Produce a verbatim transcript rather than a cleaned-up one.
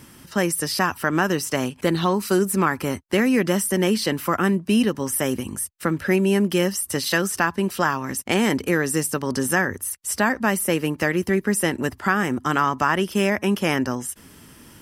place to shop for Mother's Day than Whole Foods Market. They're your destination for unbeatable savings, from premium gifts to show-stopping flowers and irresistible desserts. Start by saving thirty-three percent with Prime on all body care and candles.